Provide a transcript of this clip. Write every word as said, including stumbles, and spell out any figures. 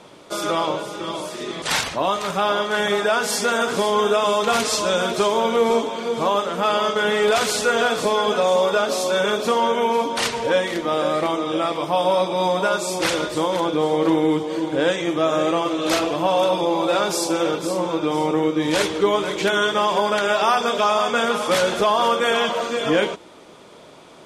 آن همه دست خدا دست تو بود، آن همه دست خدا دست تو بود، ای بر آن لبها و دست تو درود، ای بر آن لبها و دست تو درود. یک گل کنار القم فتاده، یک